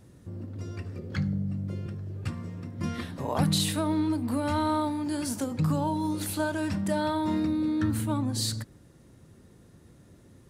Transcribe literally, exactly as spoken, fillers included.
Watch from the ground as the gold fluttered down from the sky.